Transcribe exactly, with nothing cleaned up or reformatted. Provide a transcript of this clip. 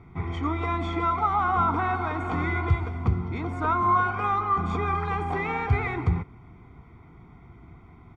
Şu yaşama hevesini, insanların cümlesini